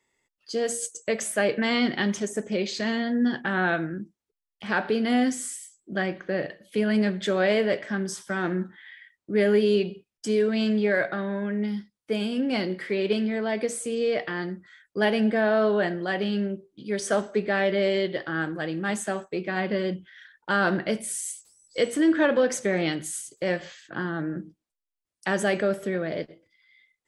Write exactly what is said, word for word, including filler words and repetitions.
just excitement, anticipation, um, happiness, like the feeling of joy that comes from really doing your own thing and creating your legacy and letting go and letting yourself be guided, um, letting myself be guided. Um, it's, it's an incredible experience if, um, as I go through it.